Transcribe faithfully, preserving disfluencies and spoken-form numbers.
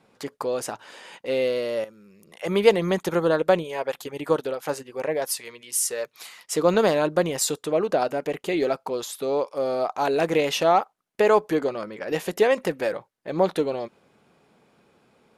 che cosa. E, e mi viene in mente proprio l'Albania, perché mi ricordo la frase di quel ragazzo che mi disse: secondo me l'Albania è sottovalutata perché io l'accosto uh, alla Grecia, però più economica. Ed effettivamente è vero, è molto economica.